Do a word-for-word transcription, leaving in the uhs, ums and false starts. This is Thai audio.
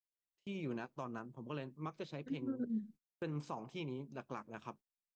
ที่อยู่นะตอนนั้นผมก็เลยมักจะใช้เพลงอืมเป็นสองที่นี้หลักๆนะครับ